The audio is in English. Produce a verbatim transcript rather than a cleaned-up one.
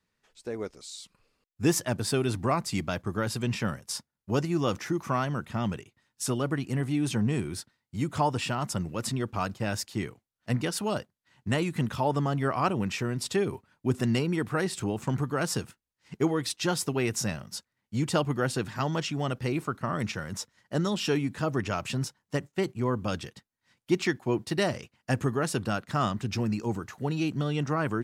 Stay with us. This episode is brought to you by Progressive Insurance. Whether you love true crime or comedy, celebrity interviews or news, you call the shots on what's in your podcast queue. And guess what? Now you can call them on your auto insurance too with the Name Your Price tool from Progressive. It works just the way it sounds. You tell Progressive how much you want to pay for car insurance, and they'll show you coverage options that fit your budget. Get your quote today at progressive dot com to join the over twenty-eight million drivers